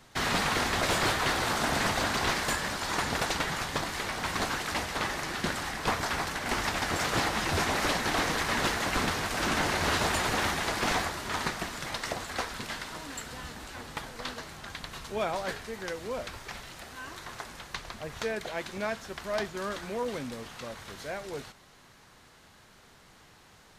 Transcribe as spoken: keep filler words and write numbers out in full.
Well, I figured it would. Huh? I said I'm not surprised there aren't more windows busted. That was